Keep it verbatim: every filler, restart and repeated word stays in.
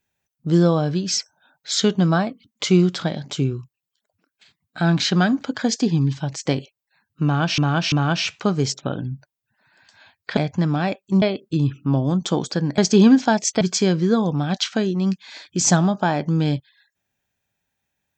Hvidovre Avis, syttende maj tyve treogtyve. Arrangement på Kristi Himmelfartsdag. March, march, march på Vestvolden. attende maj i morgen torsdag den Kristi Himmelfartsdag inviterer Hvidovre Marchforening i samarbejde med